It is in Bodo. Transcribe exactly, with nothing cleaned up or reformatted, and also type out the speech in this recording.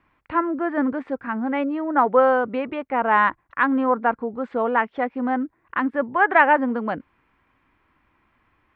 थाम गोजोन गोसोखांहोनायनि उनावबो बे बेकारआ आंनि अर्डारखौ गोसोआव लाखियाखैमोन। आं जोबोद रागा जोंदोंमोन।